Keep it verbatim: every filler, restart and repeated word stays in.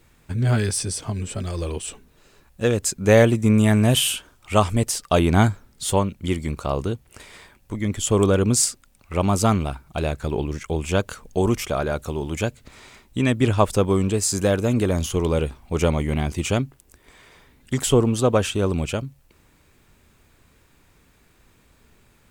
Nihayetsiz hamdü senalar olsun. Evet değerli dinleyenler, rahmet ayına son bir gün kaldı. Bugünkü sorularımız Ramazan'la alakalı olur, olacak, oruçla alakalı olacak. Yine bir hafta boyunca sizlerden gelen soruları hocama yönelteceğim. İlk sorumuzla başlayalım hocam.